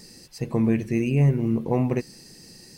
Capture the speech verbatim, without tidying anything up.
se convertiría en un hombre